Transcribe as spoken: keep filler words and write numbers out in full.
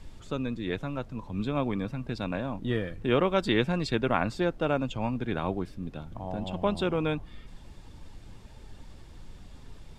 썼는지 예산 같은 거 검증하고 있는 상태잖아요. 예. 여러 가지 예산이 제대로 안 쓰였다라는 정황들이 나오고 있습니다. 일단 어. 첫 번째로는